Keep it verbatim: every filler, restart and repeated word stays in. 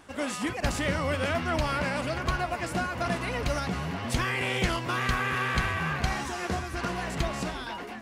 Because you gotta share with everyone else. With the motherfucking style, but it is right. Tiny on my